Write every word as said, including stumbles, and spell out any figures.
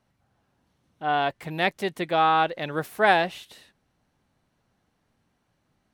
uh, connected to God and refreshed,